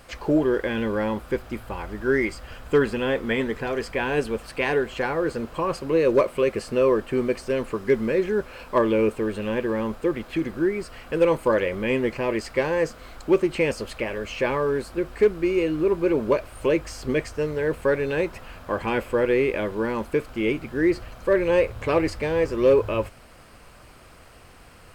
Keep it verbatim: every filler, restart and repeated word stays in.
Colder and around fifty-five degrees. Thursday night, mainly cloudy skies with scattered showers and possibly a wet flake of snow or two mixed in for good measure. Our low Thursday night around thirty-two degrees. And then on Friday, mainly cloudy skies with a chance of scattered showers. There could be a little bit of wet flakes mixed in there Friday night. Our high Friday around fifty-eight degrees. Friday night, cloudy skies, a low of